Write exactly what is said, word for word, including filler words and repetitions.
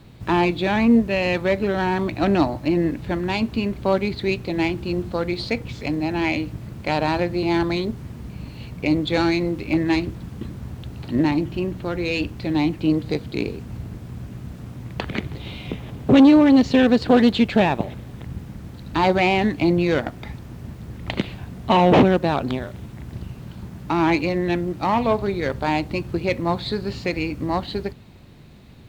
I joined the regular army, oh no, in from nineteen forty-three to nineteen forty-six, and then I got out of the army and joined in ni- nineteen forty-eight to nineteen fifty-eight. When you were in the service, where did you travel? Iran and Europe. Oh, where about in Europe? Uh, in um, all over Europe. I think we hit most of the city, most of the